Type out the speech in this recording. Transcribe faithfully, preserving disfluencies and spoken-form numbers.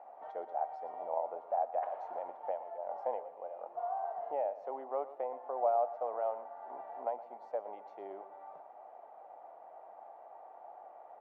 Joe Jackson, you know, all those bad dads who image family dads. Anyway, whatever. Yeah, so we rode Fame for a while till around nineteen seventy-two.